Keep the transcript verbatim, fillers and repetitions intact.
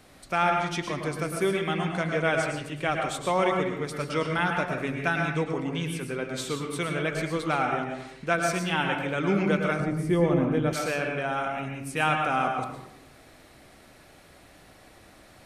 nostalgici, contestazioni, ma non cambierà il significato storico di questa giornata che vent'anni dopo l'inizio della dissoluzione dell'ex Jugoslavia dà il segnale che la lunga transizione della Serbia è iniziata